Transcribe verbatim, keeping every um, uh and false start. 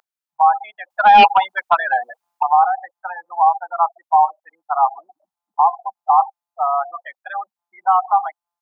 बाकी ट्रैक्टर है आप वहीं पे खड़े रह गए। हमारा ट्रैक्टर है जो वहाँ पे अगर आपकी पावर स्टीयरिंग खराब हुई, आपको साथ जो ट्रैक्टर है वो सीधा आपका